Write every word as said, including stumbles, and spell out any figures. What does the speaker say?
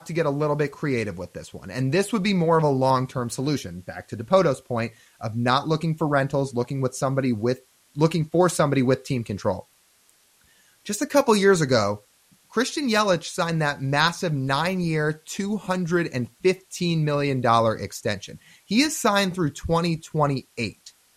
to get a little bit creative with this one. And this would be more of a long-term solution. Back to Dipoto's point of not looking for rentals, looking with somebody with looking for somebody with team control. Just a couple years ago, Christian Yelich signed that massive nine-year, two hundred fifteen million dollars extension. He is signed through twenty twenty-eight.